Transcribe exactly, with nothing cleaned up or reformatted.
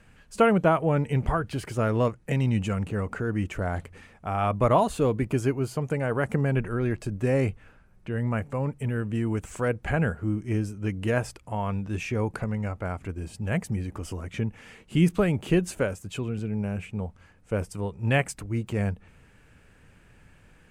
Starting with that one, in part just because I love any new John Carroll Kirby track, uh, but also because it was something I recommended earlier today during my phone interview with Fred Penner, who is the guest on the show coming up after this next musical selection. He's playing Kids Fest, the Children's International Festival, next weekend.